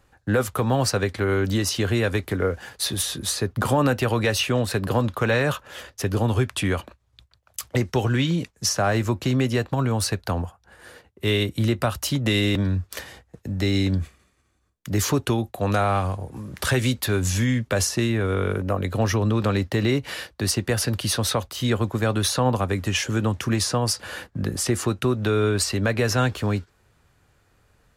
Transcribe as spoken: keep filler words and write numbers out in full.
L'œuvre commence avec le Dies Irae, avec le, ce, ce, cette grande interrogation, cette grande colère, cette grande rupture. Et pour lui, ça a évoqué immédiatement le onze septembre. Et il est parti des, des, des photos qu'on a très vite vues passer dans les grands journaux, dans les télés, de ces personnes qui sont sorties recouvertes de cendres avec des cheveux dans tous les sens, ces photos de ces magasins qui ont été